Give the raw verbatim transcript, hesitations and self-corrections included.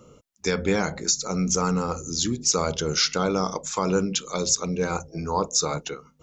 Der Berg ist an seiner Südseite steiler abfallend als an der Nordseite.